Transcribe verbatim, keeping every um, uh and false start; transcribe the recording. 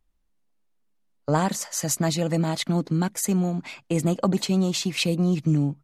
Lars se snažil vymáčknout maximum i z nejobyčejnějších všedních dnů.